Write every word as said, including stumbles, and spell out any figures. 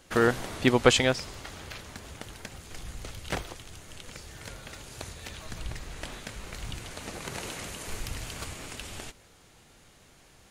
for people pushing us.